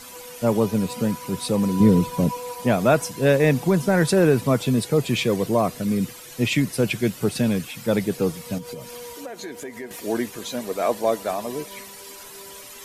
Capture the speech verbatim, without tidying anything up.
that wasn't a strength for so many years. But yeah, that's uh, and Quinn Snyder said as much in his coach's show with Locke. I mean, they shoot such a good percentage. You got to get those attempts up. Imagine if they get forty percent without Bogdanovich.